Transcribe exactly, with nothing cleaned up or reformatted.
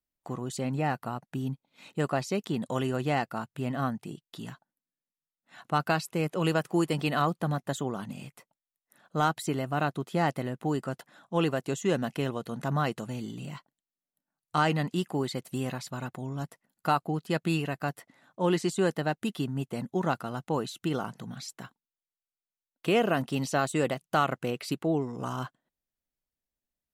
pikkuruiseen jääkaappiin, joka sekin oli jo jääkaappien antiikkia. Pakasteet olivat kuitenkin auttamatta sulaneet. Lapsille varatut jäätelöpuikot olivat jo syömäkelvotonta maitovelliä. Ainan ikuiset vierasvarapullat, kakut ja piirakat olisi syötävä pikimmiten urakalla pois pilaantumasta. Kerrankin saa syödä tarpeeksi pullaa,